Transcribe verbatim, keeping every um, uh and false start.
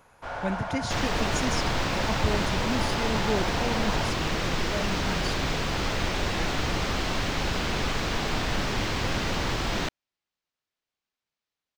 When the district existed, it operated Lucille Wood Elementary School and Wayne High School.